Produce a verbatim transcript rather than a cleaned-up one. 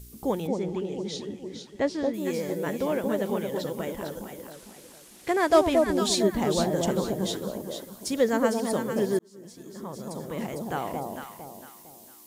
过年限定零食，但是也蛮多人会在过年的时候拜它的。甘纳豆并不是台湾的传统零食，基本上它是从日治时期，然后呢从北海道